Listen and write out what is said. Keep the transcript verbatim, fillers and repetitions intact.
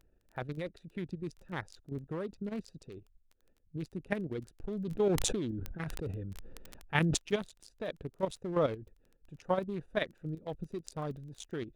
Having executed this task with great nicety, Mister Kenwigs pulled the door to after him, and just stepped across the road to try the effect from the opposite side of the street.